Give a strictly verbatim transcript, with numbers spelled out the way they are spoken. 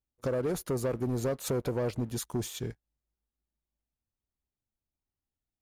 королевства за организацию этой важной дискуссии.